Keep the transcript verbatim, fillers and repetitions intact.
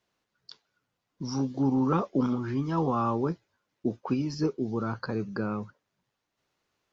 vugurura umujinya wawe ukwize uburakari bwawe